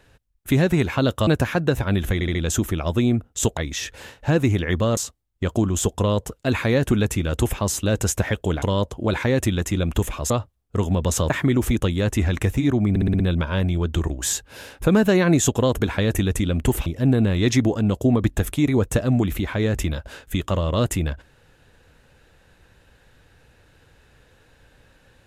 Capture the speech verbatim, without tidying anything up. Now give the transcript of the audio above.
في هذه الحلقة نتحدث عن الفيلسوف العظيم سقراط. هذه العبارة يقول سقراط: الحياة التي لا تفحص لا تستحق الإفراط، والحياة التي لم تفحص رغم بساطة تحمل في طياتها الكثير من المعاني والدروس. فماذا يعني سقراط بالحياة التي لم تفحص؟ أننا يجب أن نقوم بالتفكير والتأمل في حياتنا، في قراراتنا،